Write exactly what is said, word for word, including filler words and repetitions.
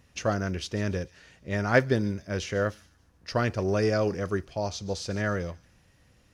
try and understand it. And I've been, as sheriff, trying to lay out every possible scenario.